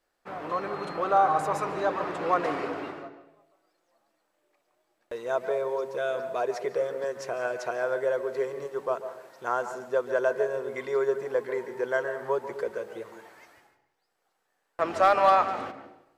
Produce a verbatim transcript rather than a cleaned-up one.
उन्होंने भी कुछ बोला, आश्वासन दिया, पर कुछ हुआ नहीं। यहाँ पे वो बारिश के टाइम में छा, छाया वगैरह कुछ है ही नहीं, जो लाश जब जलाते हैं गीली हो जाती लकड़ी, तो जलाने में बहुत दिक्कत आती है हमारे। शमशान वहाँ